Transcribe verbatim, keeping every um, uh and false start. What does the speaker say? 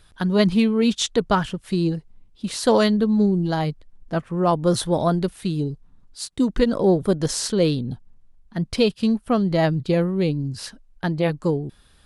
and when he reached the battlefield, he saw in the moonlight that robbers were on the field, stooping over the slain, and taking from them their rings and their gold.